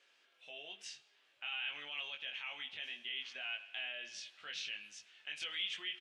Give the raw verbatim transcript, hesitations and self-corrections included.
holds. Uh, and we want to look at how we can engage that as Christians. And so each week